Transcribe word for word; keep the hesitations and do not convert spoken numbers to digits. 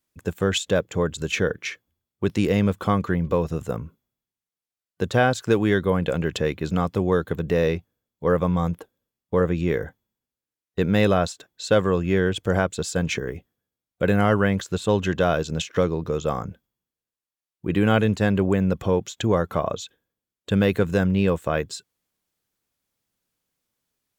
the first step towards the church, with the aim of conquering both of them. The task that we are going to undertake is not the work of a day, or of a month, or of a year. It may last several years, perhaps a century, but in our ranks the soldier dies and the struggle goes on. We do not intend to win the popes to our cause, to make of them neophytes